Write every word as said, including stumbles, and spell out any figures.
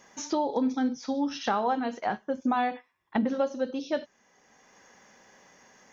Kannst du unseren Zuschauern als erstes mal ein bisschen was über dich erzählen?